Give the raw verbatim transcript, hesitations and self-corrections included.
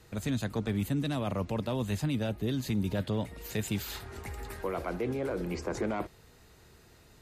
Gracias a COPE, Vicente Navarro, portavoz de Sanidad del sindicato CECIF. Con la pandemia, la Administración ha